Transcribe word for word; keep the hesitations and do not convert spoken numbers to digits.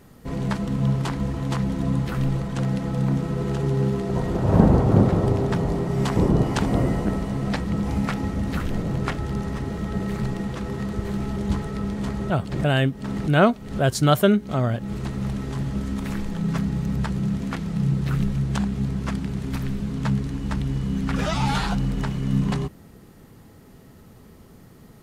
Oh, can I... No? That's nothing? Alright.